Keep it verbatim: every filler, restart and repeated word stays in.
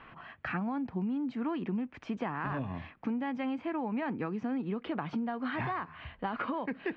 강원 도민주로 이름을 붙이자. 어. 군 단장이 새로 오면 여기서는 이렇게 마신다고 하자라고